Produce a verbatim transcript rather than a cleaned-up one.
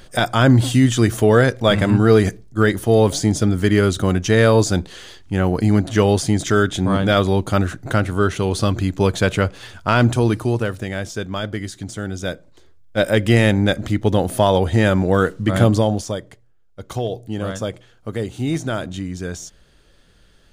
I'm hugely for it. Like, mm-hmm. I'm really grateful. I've seen some of the videos going to jails, and, you know, he went to Joel Osteen's church, and right. that was a little con- controversial with some people, et cetera. I'm totally cool with everything. I said my biggest concern is that, uh, again, that people don't follow him, or it becomes right. almost like a cult. You know, right. it's like, okay, he's not Jesus.